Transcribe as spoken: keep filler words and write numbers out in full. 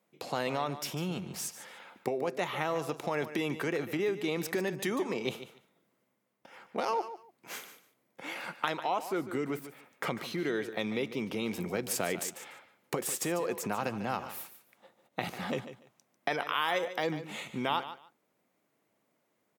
playing on teams. But what the hell is the point of being good at video games gonna do me? Well, I'm also good with computers and making games and websites, but still it's not enough. And I, and I am not